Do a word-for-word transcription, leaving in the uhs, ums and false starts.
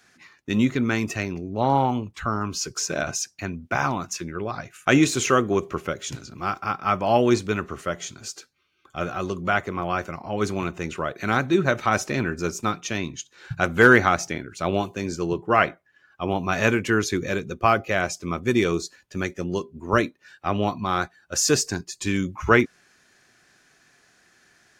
then you can maintain long-term success and balance in your life. I used to struggle with perfectionism. I, I, I've always been a perfectionist. I, I look back in my life and I always wanted things right. And I do have high standards. That's not changed. I have very high standards. I want things to look right. I want my editors who edit the podcast and my videos to make them look great. I want my assistant to do great.